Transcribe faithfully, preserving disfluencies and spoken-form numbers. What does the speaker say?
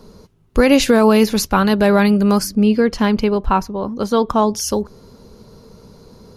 British Railways responded by running the most meagre timetable possible, the so-called Sulky.